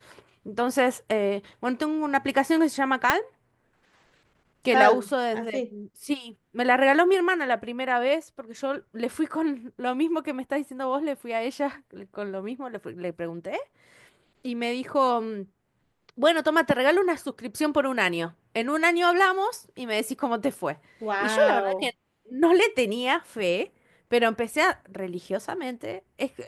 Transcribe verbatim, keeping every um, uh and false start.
Entonces, eh, bueno, tengo una aplicación que se llama Calm, que la Calm, uso desde... así. Sí, me la regaló mi hermana la primera vez, porque yo le fui con lo mismo que me está diciendo vos, le fui a ella con lo mismo, le, fui- le pregunté, y me dijo, mm, bueno, toma, te regalo una suscripción por un año. En un año hablamos y me decís cómo te fue. Y yo la verdad Wow. que no le tenía fe, pero empecé a, religiosamente.